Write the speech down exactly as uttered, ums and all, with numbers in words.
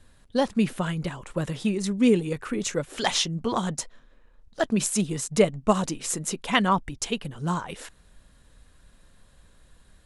Let me find out whether he is really a creature of flesh and blood. Let me see his dead body, since he cannot be taken alive."